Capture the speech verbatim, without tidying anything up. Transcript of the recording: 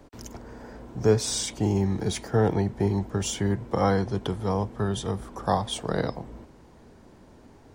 This scheme is currently being pursued by the developers of Crossrail.